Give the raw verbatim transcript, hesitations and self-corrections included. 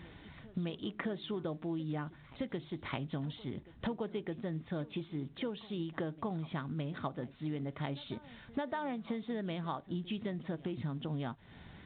每一棵树都不一样，这个是台中市透过这个政策，其实就是一个共享美好的资源的开始。那当然城市的美好宜居政策非常重要，